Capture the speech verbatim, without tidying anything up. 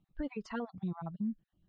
Pray tell it me, Robin.